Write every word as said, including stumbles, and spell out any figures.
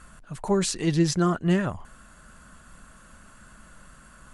Of course, it is not now.